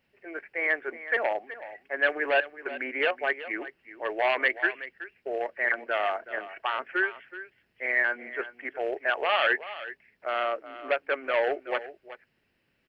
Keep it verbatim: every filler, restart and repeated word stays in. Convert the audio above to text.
in the stands and film, and then we let the media, like you, or lawmakers, or and uh, and sponsors, and just people at large, uh, let them know what